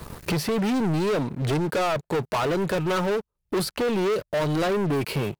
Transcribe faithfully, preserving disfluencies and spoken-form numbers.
किसी भी नियम जिनका आपको पालन करना हो उसके लिए ऑनलाइन देखें।